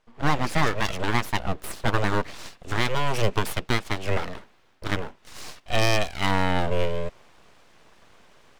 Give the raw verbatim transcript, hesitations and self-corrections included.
Ouais, mais ça, ouais, voilà, ça va faire mal. Vraiment, je ne pensais pas faire du mal. Vraiment. Et, euh,